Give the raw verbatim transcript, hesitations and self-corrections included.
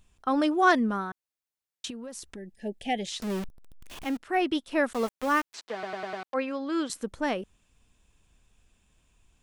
Only one, Ma," she whispered coquettishly. "And pray be careful of Blackstone, or you'll lose the place."